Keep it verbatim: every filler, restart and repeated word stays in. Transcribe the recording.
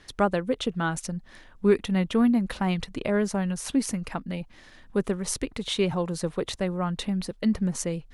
His brother Richard Marston worked an adjoining claim to the Arizona Sluicing Company, with the respected shareholders of which they were on terms of intimacy,